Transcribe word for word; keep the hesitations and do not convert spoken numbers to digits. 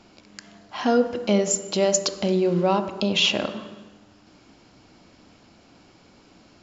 Hope is just a Europe issue.